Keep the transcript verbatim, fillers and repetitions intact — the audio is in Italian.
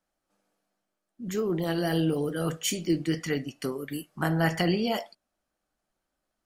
Julian allora uccide i due traditori, ma Natalia